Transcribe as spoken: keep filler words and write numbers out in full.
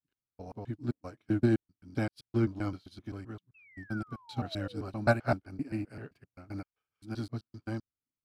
Or people live like who did and that's living down this is like real and the stars there so automatic and the air and this is what's the name